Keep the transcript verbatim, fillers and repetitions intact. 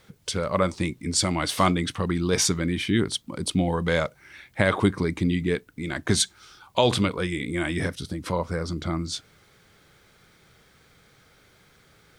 But, uh, I don't think in some ways funding's probably less of an issue. It's it's more about how quickly can you get, you know, because ultimately, you know, you have to think five thousand tonnes